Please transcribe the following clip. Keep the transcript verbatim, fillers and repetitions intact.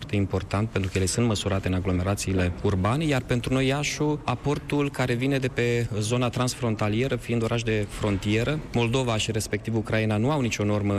important pentru că ele sunt măsurate în aglomerațiile urbane, iar pentru noi Iașu aportul care vine de pe zona transfrontalieră, fiind oraș de frontieră, Moldova și respectiv Ucraina nu au nicio normă